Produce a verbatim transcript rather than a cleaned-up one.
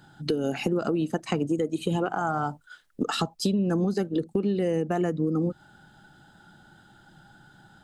د حلوة أوي، فاتحة جديدة دي فيها بقى حاطين نموذج لكل بلد ونمو